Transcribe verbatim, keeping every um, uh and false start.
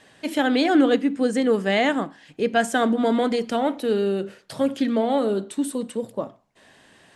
est fermé, on aurait pu poser nos verres et passer un bon moment détente euh, tranquillement, euh, tous autour, quoi.